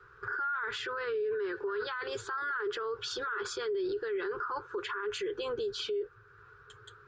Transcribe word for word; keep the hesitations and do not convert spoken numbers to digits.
科尔是位于美国亚利桑那州皮马县的一个人口普查指定地区。